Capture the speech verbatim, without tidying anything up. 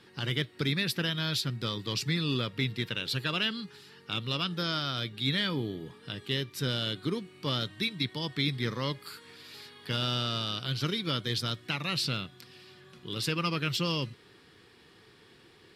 en aquest primer estrenes del dos mil vint-i-tres. Acabarem amb la banda Guineu, aquest grup d'indie pop i indie rock que ens arriba des de Terrassa. La seva nova cançó